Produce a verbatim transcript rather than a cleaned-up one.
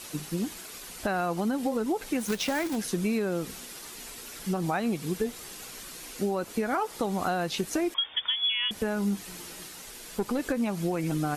Угу. Е, вони були ну, такі звичайні собі нормальні люди. От, і раптом, е, чи це е, покликання воїна,